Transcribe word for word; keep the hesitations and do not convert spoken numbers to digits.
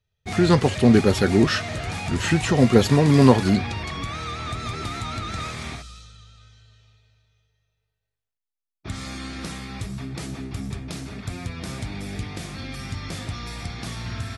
Le plus important dépasse à gauche, le futur emplacement de mon ordi.